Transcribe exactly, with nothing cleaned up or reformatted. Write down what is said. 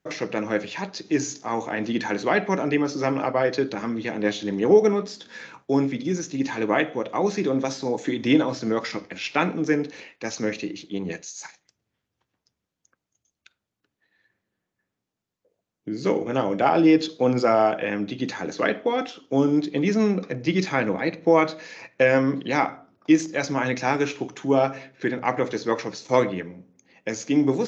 Workshop dann häufig hat, ist auch ein digitales Whiteboard, an dem man zusammenarbeitet. Da haben wir hier an der Stelle Miro genutzt. Und wie dieses digitale Whiteboard aussieht und was so für Ideen aus dem Workshop entstanden sind, das möchte ich Ihnen jetzt zeigen. So, genau, da lädt unser ähm, digitales Whiteboard. Und in diesem digitalen Whiteboard, ähm, ja, ist erstmal eine klare Struktur für den Ablauf des Workshops vorgegeben. Es ging bewusst